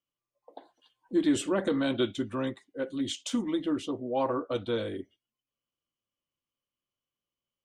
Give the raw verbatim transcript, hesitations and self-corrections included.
It is recommended to drink at least two liters of water a day.